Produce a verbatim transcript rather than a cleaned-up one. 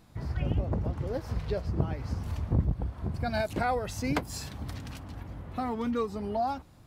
This is just nice. It's going to have power seats, power windows and lock.